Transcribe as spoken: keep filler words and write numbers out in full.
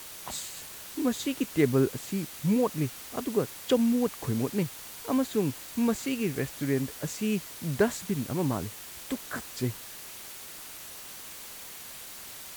ꯑꯁ, ꯃꯁꯤꯒꯤ ꯇꯦꯕꯜ ꯑꯁꯤ ꯃꯣꯠꯂꯤ ꯑꯗꯨꯒ ꯆꯃꯣꯠ ꯈꯣꯏꯃꯣꯠꯅꯩ ꯑꯃꯁꯨꯡ ꯃꯁꯤꯒꯤ ꯔꯦꯁꯇꯨꯔꯦꯟꯠ ꯑꯁꯤ ꯗꯁꯠꯕꯤꯟ ꯑꯃ ꯃꯥꯜꯂꯤ꯫ ꯇꯨꯀꯠꯆꯩ!